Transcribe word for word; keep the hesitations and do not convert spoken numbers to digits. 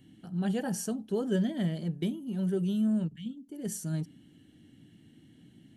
Uma geração toda, né? É bem, é um joguinho bem interessante.